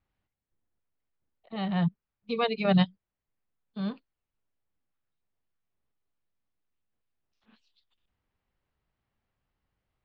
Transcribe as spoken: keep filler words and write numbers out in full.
Eh, gimana gimana? Hmm?